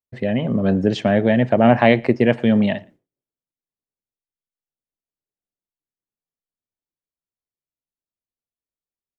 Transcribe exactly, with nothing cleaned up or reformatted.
يعني ما بانزلش معاكم يعني، فباعمل حاجات كتيرة في يومي يعني.